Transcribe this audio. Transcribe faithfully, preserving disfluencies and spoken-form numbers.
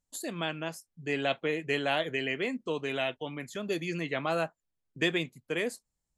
semanas de la, de la, del evento de la convención de Disney llamada D veintitrés,